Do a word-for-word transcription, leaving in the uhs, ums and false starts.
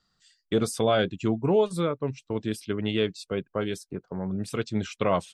и рассылают эти угрозы о том, что вот если вы не явитесь по этой повестке, там, административный штраф.